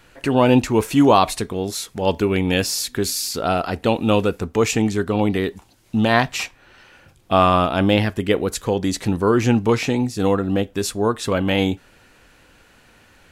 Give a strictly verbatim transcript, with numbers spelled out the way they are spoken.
To run into a few obstacles while doing this because uh, I don't know that the bushings are going to match. Uh, I may have to get what's called these conversion bushings in order to make this work. So I may